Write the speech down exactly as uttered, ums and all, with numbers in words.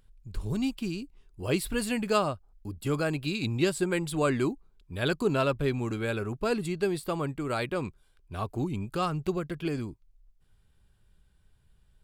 ధోనీకి vice ప్రెసిడెంట్గా ఉద్యోగానికి India cements వాళ్ళు నెలకు నలభై మూడు వేల రూపాయలు జీతం ఇస్తాం అంటూ రాయటం నాకు ఇంకా అంతుబట్టట్లేదు.